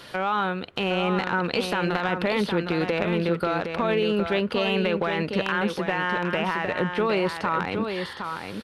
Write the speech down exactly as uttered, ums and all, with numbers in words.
Um, in um, Islam that my parents would do. They, I mean, they would go out partying, drinking. They went to Amsterdam. They had a joyous time.